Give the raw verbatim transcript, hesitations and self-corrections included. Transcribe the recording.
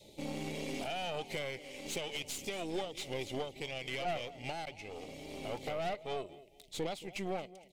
Oh, okay. So it still works, but it's working on the other right. module. Okay, right. Cool. So that's what you want.